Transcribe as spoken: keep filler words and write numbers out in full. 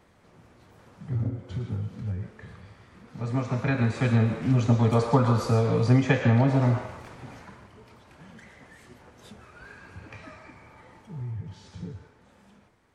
Возможно, преданным сегодня нужно будет воспользоваться замечательным озером.